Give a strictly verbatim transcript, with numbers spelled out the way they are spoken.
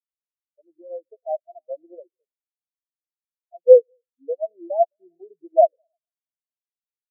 కొన్ని అయితే కార్ఖానా బంద్ కూడా అవుతుంది. అంటే లెవెన్ ల్యాక్స్ ఈ మూడు జిల్లాలు